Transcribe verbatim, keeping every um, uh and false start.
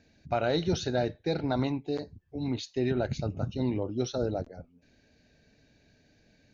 Para ellos será eternamente un misterio la exaltación gloriosa de la carne.